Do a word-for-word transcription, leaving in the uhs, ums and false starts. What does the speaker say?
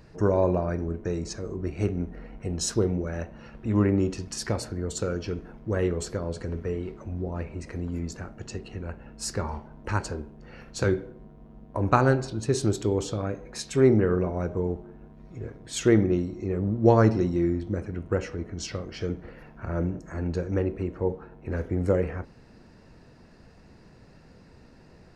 bra line would be, so it would be hidden in swimwear. But you really need to discuss with your surgeon where your scar is going to be and why he's going to use that particular scar pattern. So on balance, latissimus dorsi, extremely reliable, you know, extremely you know, widely used method of breast reconstruction, um, and uh, many people you know, have been very happy.